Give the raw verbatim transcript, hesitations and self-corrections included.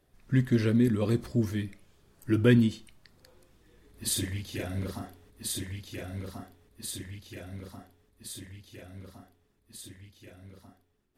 Plus que jamais le réprouvé, le banni. Et celui qui a un grain, et celui qui a un grain, et celui qui a un grain, et celui qui a un grain, et celui qui a un grain.